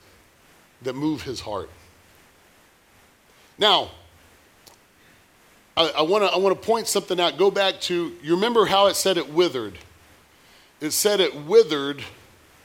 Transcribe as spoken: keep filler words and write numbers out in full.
that move his heart. Now, I, I want to I want to point something out. Go back to, you remember how it said it withered? It said it withered